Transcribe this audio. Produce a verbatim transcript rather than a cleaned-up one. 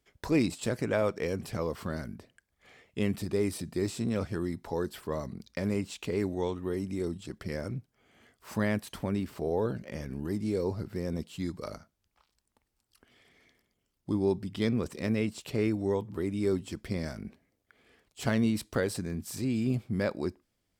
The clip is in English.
Please check it out and tell a friend. In today's edition, you'll hear reports from N H K World Radio Japan, France twenty-four, and Radio Havana, Cuba. We will begin with N H K World Radio Japan. Chinese President Xi met with